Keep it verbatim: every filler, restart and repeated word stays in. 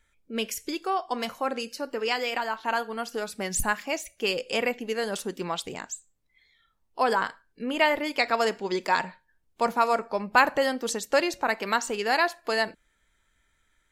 Me explico, o mejor dicho, te voy a leer al azar algunos de los mensajes que he recibido en los últimos días. Hola, mira el reel que acabo de publicar. Por favor, compártelo en tus stories para que más seguidoras puedan...